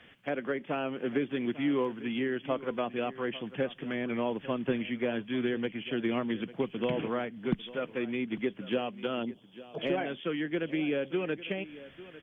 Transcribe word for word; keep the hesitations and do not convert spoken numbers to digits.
had a great time visiting with you over the years, talking about the Operational Test Command and all the fun things you guys do there, making sure the Army's equipped with all the right good stuff they need to get the job done. That's and right. uh, so you're going to be uh, doing a change